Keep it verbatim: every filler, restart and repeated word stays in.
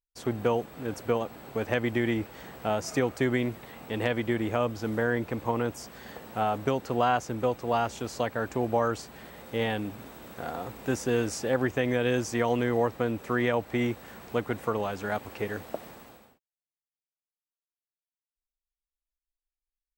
We built, it's built with heavy-duty uh, steel tubing and heavy-duty hubs and bearing components, uh, built to last and built to last just like our toolbars. And uh, this is everything that is the all-new Orthman three L P liquid fertilizer applicator.